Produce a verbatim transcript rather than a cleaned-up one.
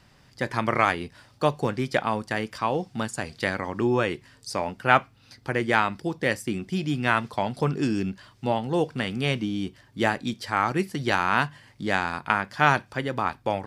จะทำอะไรก็ควรที่จะเอาใจเขามาใส่ใจเราด้วย สอง ครับพยายามพูดแต่สิ่งที่ดีงามของคนอื่นมองโลกในแง่ดีอย่าอิจฉาริษยาอย่าอาฆาตพยาบาทปอง